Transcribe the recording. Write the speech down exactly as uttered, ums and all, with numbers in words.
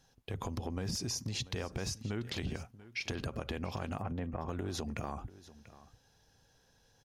Der Kompromiss ist nicht der bestmögliche, stellt aber dennoch eine annehmbare Lösung dar.